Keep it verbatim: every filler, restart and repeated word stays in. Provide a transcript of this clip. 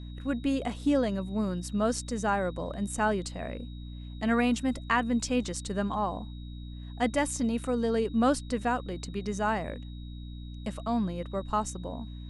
It would be a healing of wounds most desirable and salutary, an arrangement advantageous to them all, a destiny for Lily most devoutly to be desired, if only it were possible.